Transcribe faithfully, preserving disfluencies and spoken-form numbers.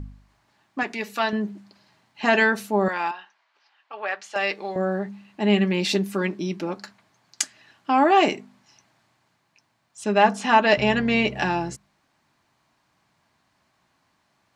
Might be a fun header for a, a website or an animation for an ebook. All right. So that's how to animate a